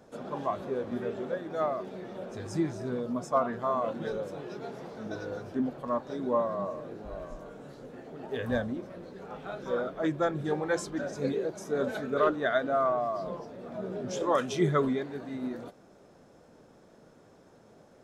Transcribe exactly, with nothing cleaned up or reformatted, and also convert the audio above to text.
تطلعت هذه الدولة إلى تعزيز مسارها الديمقراطي والإعلامي. أيضا هي مناسبة لتهنئة الفيدرالية على مشروع الجهوية الذي